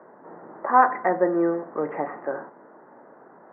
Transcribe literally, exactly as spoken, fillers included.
Park Avenue Rochester